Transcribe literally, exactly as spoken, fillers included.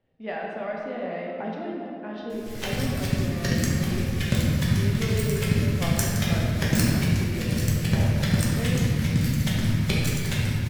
Yeah, so R C I A, I joined actually, I joined R C I A because usually the process starts on Tuesdays and Thursdays.